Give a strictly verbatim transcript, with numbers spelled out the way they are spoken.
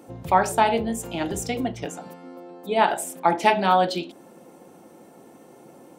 farsightedness and astigmatism. Yes, our technology